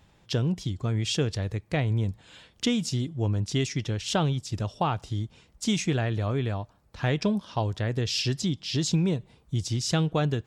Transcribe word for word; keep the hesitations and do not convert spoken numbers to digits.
整体关于社宅的概念。这一集我们接续着上一集的话题，继续来聊一聊台中好宅的实际执行面以及相关的